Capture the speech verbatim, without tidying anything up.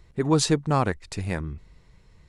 It was hypnotic to him.